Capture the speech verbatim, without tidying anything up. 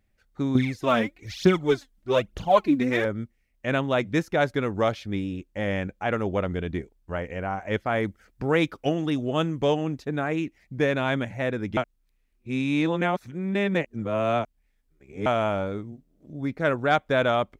who he's like, Suge was like talking to him. And I'm like, this guy's going to rush me and I don't know what I'm going to do. Right. And I, if I break only one bone tonight, then I'm ahead of the game. He now, uh, we kind of wrapped that up.